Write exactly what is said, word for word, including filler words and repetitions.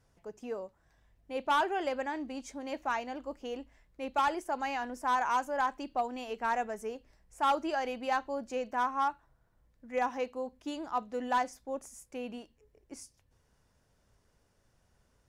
थियो। नेपाल र लेबनान बीच हुने फाइनलको खेल नेपाली समय अनुसार आज राति पौने एघार बजे साउदी अरेबियाको जेद्दाह रहेको किङ अब्दुल्ला स्पोर्ट्स स्टेडियम